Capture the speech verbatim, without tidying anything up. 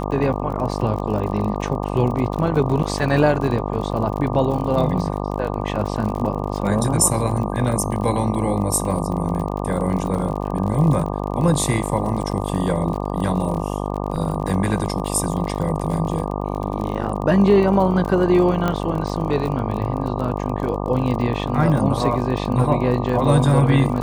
s**leri yapmak asla kolay değil. Çok zor bir ihtimal ve bunu senelerdir yapıyor Salah. Bir Ballon d'Or almasını isterdim şahsen. Bence de Salah'ın en az bir Ballon d'Or olması lazım. Hani diğer oyunculara bilmiyorum da. Ama şey falan da çok iyi ya. Yamal, Dembele de çok iyi sezon çıkardı bence. Ya bence Yamal ne kadar iyi oynarsa oynasın verilmemeli. Henüz daha çünkü on yedi yaşında, aynen, on sekiz daha, yaşında daha bir gence Ballon d'Or verilmedi.